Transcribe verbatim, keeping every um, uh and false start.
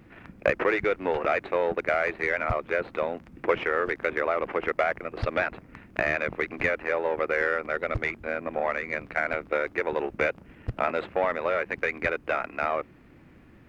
A pretty good mood. I told the guys here, now just don't push her because you're allowed to push her back into the cement. And if we can get Hill over there and they're going to meet in the morning and kind of uh, give a little bit on this formula, I think they can get it done. Now, if